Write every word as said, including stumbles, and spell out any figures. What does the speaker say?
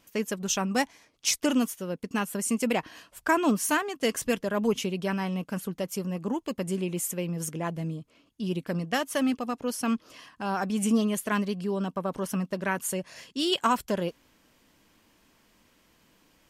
состоится в Душанбе четырнадцатого-пятнадцатого сентября. В канун саммита эксперты рабочей региональной консультативной группы поделились своими взглядами и рекомендациями по вопросам э, объединения стран региона, по вопросам интеграции. И авторы